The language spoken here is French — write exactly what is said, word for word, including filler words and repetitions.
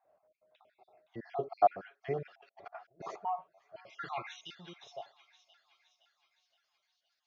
Il faut ajouter le gouffre, le signe de croix.